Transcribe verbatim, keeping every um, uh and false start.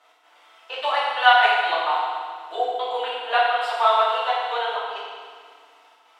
Ito ay mula kay Bulacan upang kumitlap sa pamagitan ko ng maliit